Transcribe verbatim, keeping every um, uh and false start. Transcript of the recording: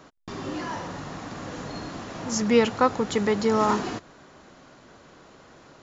сбер как у тебя дела